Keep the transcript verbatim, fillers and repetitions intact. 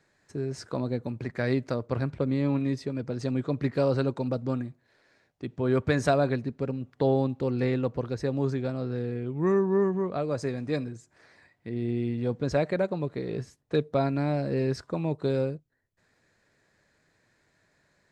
Es como que complicadito. Por ejemplo, a mí en un inicio me parecía muy complicado hacerlo con Bad Bunny. Tipo, yo pensaba que el tipo era un tonto, lelo, porque hacía música, ¿no? De ru, ru, ru, algo así, ¿me entiendes? Y yo pensaba que era como que este pana es como que